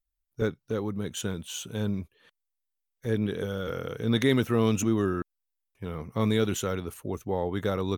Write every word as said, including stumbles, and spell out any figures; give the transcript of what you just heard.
That that would make sense. And and uh, in the Game of Thrones, we were, you know, on the other side of the fourth wall. We got to look